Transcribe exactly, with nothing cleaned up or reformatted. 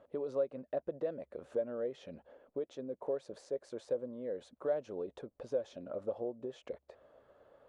It was like an epidemic of veneration, which in the course of six or seven years gradually took possession of the whole district.